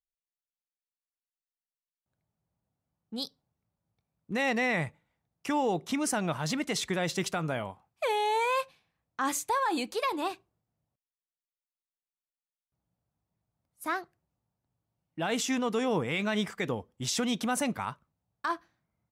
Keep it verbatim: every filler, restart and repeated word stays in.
に、ねえねえ、今日キムさんが初めて宿題してきたんだよ。へえ、明日は雪だね。さん、来週の土曜映画に行くけど一緒に行きませんか？あ、